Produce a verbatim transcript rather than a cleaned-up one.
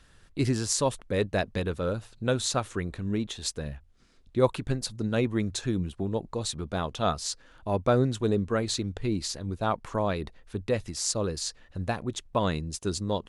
It is a soft bed, that bed of earth. No suffering can reach us there. The occupants of the neighbouring tombs will not gossip about us. Our bones will embrace in peace and without pride, for death is solace, and that which binds does not